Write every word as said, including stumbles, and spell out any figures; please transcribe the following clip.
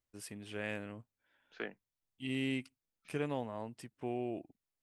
assim do género. Sim. E querendo ou não, tipo,